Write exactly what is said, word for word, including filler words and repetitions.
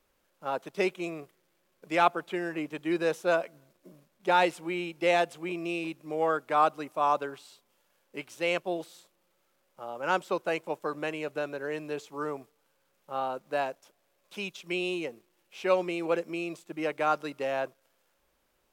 uh, to taking the opportunity to do this. Uh, guys, we, dads, we need more godly fathers, examples. Um, and I'm so thankful for many of them that are in this room uh, that teach me and show me what it means to be a godly dad.